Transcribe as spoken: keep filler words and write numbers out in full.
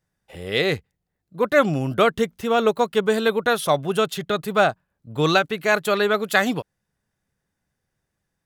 ହେ, ଗୋଟେ ମୁଣ୍ଡ ଠିକ୍ ଥିବା ଲୋକ କେବେହେଲେ ଗୋଟାଏ ସବୁଜ ଛିଟ ଥିବା ଗୋଲାପି କାର୍ ଚଲେଇବାକୁ ଚାହିଁବ?